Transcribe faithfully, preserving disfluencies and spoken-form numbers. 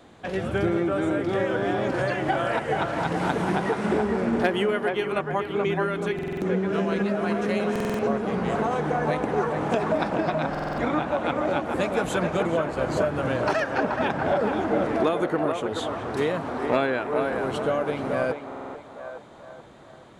Have you ever Have given you ever a parking given meter a ticket? No, I get my change parking meter. Thank you. Think of some good ones and send them in. Love the commercials. Yeah? Oh, yeah. Oh, yeah. We're starting... Uh,